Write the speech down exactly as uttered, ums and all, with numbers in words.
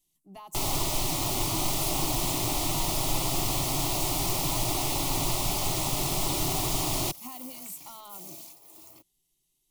That's had his um